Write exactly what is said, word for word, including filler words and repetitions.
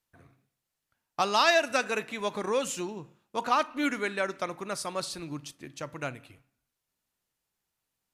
ఆ లాయర్ దగ్గరికి ఒకరోజు ఒక ఆత్మీయుడు వెళ్ళాడు తనకున్న సమస్యను గురించి చెప్పడానికి.